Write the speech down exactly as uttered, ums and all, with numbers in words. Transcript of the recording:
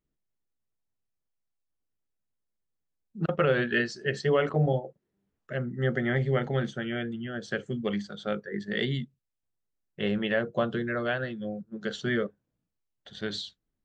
No, pero es, es igual como, en mi opinión, es igual como el sueño del niño de ser futbolista. O sea, te dice, hey, eh, mira cuánto dinero gana y no, nunca estudió. Entonces,